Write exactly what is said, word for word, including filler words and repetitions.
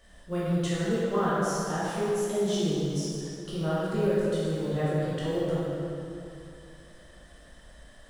When he turned at once, Afrits and Jinns came out of the earth to do whatever he told them.